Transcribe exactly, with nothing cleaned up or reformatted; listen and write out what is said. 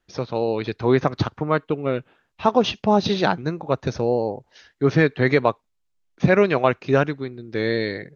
있어서 이제 더 이상 작품 활동을 하고 싶어 하시지 않는 것 같아서 요새 되게 막 새로운 영화를 기다리고 있는데